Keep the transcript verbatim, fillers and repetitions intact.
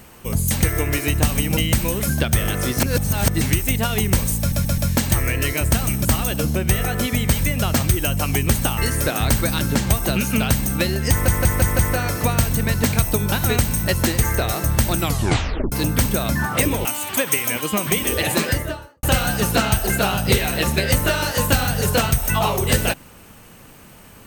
Visitarimus, taperas visitarimus. Tamelegas tam, sabe dos bevera tibi vivenda tam illa tam venusta. Ista que ante protestat, vel ista sta quatemente captum fit, este ista und non in duta. Emo, que veneris non vede. Es ista, ista, ista, ista, er, es ista, ista, ista, oh, ista.